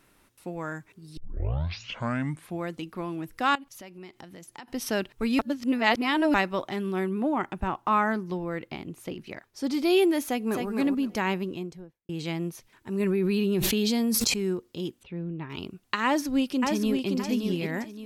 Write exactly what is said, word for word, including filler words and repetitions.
for time for the Growing with God segment of this episode, where you open the New Bible and learn more about our Lord and Savior. So today in this segment, segment we're going to be diving into Ephesians. I'm going to be reading Ephesians two, eight through nine. As we continue, As we into continue the year, continue